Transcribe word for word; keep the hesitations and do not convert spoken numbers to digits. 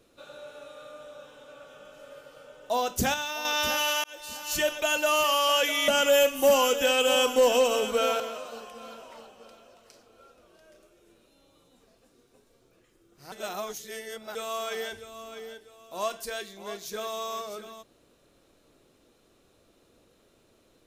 آتش چه بلایی در مادر مومن، همه حوشه مدایم آتش نشان